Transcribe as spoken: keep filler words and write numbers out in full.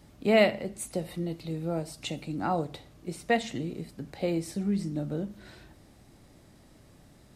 Yeah, it's definitely worth checking out, especially if the pay is reasonable.